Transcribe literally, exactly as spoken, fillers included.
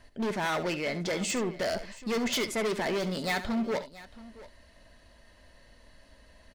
立法委员人数的优势，在立法院碾压通过。